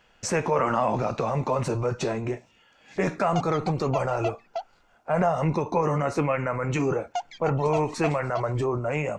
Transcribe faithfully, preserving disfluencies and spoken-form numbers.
इससे कोरोना होगा तो हम कौन से बच जाएंगे? एक काम करो, तुम तो बढ़ा लो, है ना? हमको कोरोना से मरना मंजूर है पर भूख से मरना मंजूर नहीं है।